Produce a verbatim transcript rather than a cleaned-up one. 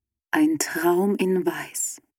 Ein Traum in Weiß.